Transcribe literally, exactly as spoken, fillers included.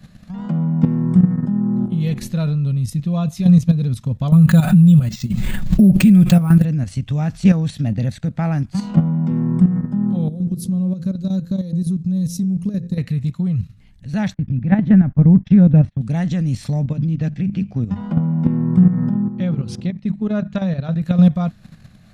I ekstra randovni situacija ni Smederevskog Palanka ni Majsi. Ukinuta vanredna situacija u Smederevskoj Palanci. Ombudsmanova Kardaka je dizutne simuklete kritikuin. Zaštitnik građana poručio da su građani slobodni da kritikuju. Euroskeptikurata je radikalne partije.